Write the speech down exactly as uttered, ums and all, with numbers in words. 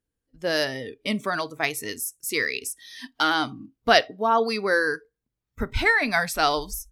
the Infernal Devices series. Um, but while we were preparing ourselves